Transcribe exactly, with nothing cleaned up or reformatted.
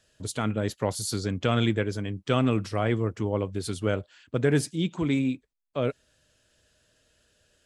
the standardized processes internally. There is an internal driver to all of this as well. But there is equally a